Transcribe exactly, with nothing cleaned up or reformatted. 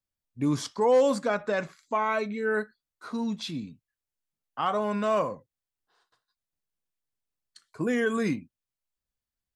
Do Skrulls got that fire coochie? I don't know. Clearly.